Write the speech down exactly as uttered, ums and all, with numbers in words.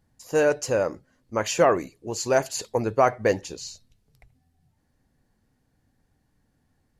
Third term, McSharry was left on the backbenches.